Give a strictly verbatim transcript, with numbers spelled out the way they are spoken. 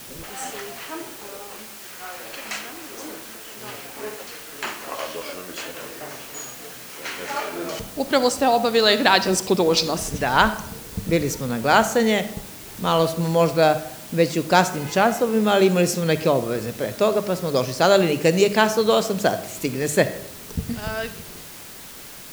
Upravo ste obavile građansku dužnost. Da, bili smo na glasanje, malo smo možda već u kasnim časovima, ali imali smo neke obaveze pre toga, pa smo došli sada, ali nikad nije kasno do osam sati, stigne se.